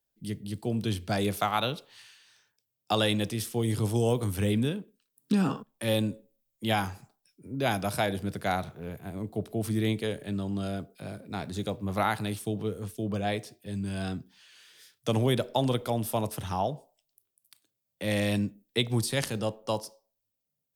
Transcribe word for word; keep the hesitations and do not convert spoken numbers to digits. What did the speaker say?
je, je komt dus bij je vader. Alleen het is voor je gevoel ook een vreemde. Ja. En ja, ja dan ga je dus met elkaar uh, een kop koffie drinken. En dan, uh, uh, nou, dus ik had mijn vragen netjes voorbe- voorbereid. En uh, dan hoor je de andere kant van het verhaal. En ik moet zeggen dat dat